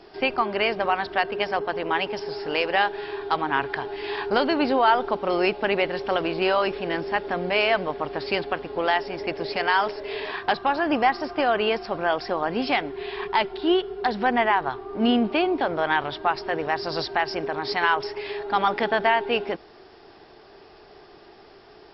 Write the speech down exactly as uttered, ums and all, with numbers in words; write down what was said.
tercer Congrés de Bones Pràctiques al Patrimoni que se celebra a Menorca. L'audiovisual, coproduït per I V tres Televisió i finançat també amb aportacions particulars i institucionals, exposa diverses teories sobre el seu origen. A qui es venerava? Ni intenten donar resposta a diversos experts internacionals, com el catedràtic